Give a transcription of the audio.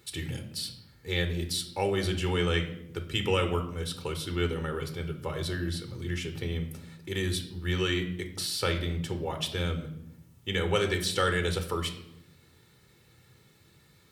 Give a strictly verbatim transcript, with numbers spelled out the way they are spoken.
students. And it's always a joy. Like, the people I work most closely with are my resident advisors and my leadership team. It is really exciting to watch them, you know, whether they've started as a first